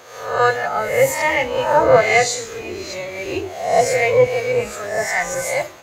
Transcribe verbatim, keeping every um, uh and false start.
और western anti का warrior shift की रीजन है, आइसोलेटेड हेवी रेनफॉल का चांसेस है।